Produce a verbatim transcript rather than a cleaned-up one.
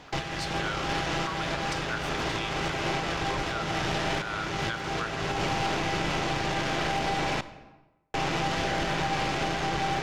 So probably have ten or fifteen and woke up uh, after work.